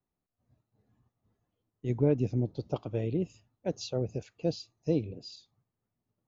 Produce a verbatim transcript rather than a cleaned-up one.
Yegra-d i tmeṭṭut taqbaylit ad tesɛu tafekka-s d ayla-s.